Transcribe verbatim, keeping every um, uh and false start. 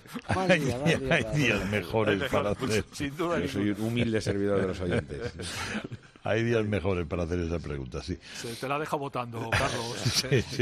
Mal día, mal día, hay días mejores para hacer. Sin duda, yo soy un humilde servidor de los oyentes. Hay días mejores para hacer esa pregunta, sí. Se te la deja votando, Carlos. Sí, sí.